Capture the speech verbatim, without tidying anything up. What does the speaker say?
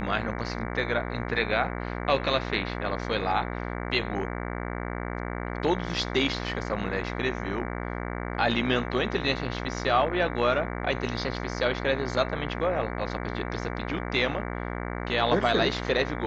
mas não conseguiu integrar, entregar. Aí o que ela fez? Ela foi lá, pegou todos os textos que essa mulher escreveu, alimentou a inteligência artificial e agora a inteligência artificial escreve exatamente igual a ela. Ela só precisa pedir o tema, que ela Perfeito. vai lá e escreve igual.